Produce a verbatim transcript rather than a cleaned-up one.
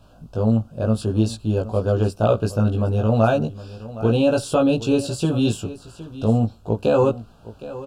Então, era um serviço que a Coabel já estava prestando de maneira online, porém era somente esse serviço. Então, qualquer outro